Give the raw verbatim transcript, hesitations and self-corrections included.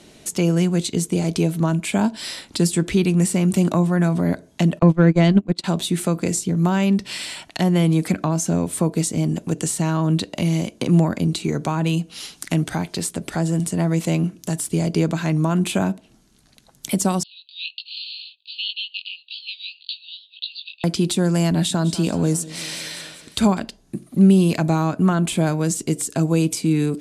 daily, which is the idea of mantra, just repeating the same thing over and over and over again, which helps you focus your mind. And then you can also focus in with the sound uh, more into your body and practice the presence and everything. That's the idea behind mantra. It's also my teacher, Leanna Shanti, always taught me about mantra was it's a way to